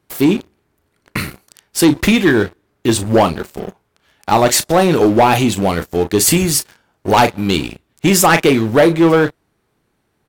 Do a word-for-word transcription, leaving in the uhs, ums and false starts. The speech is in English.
feet. See, Peter is wonderful. I'll explain why he's wonderful, because he's like me. He's like a regular